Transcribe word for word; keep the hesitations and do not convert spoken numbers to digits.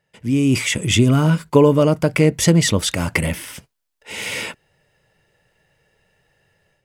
V jejich žilách kolovala také přemyslovská krev.